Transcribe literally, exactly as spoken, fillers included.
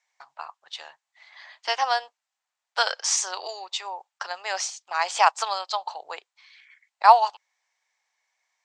吧，我觉得，所以他们的食物就可能没有马来西亚这么重口味。然后我